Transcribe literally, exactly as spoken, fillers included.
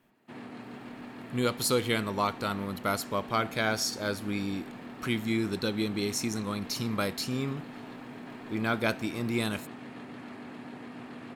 New episode here on the Locked On Women's Basketball Podcast as we preview the W N B A season going team by team. We've now got the Indiana